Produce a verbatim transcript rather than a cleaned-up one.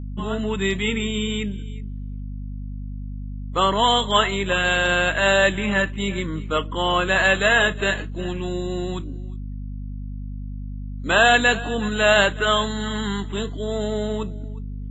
مدبرين فراغ إلى آلهتهم فقال ألا تأكلون ما لكم لا تنطقون